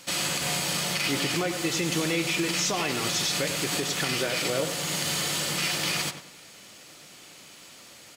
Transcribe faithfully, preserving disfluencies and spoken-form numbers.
You could make this into an edge-lit sign, I suspect, if this comes out well.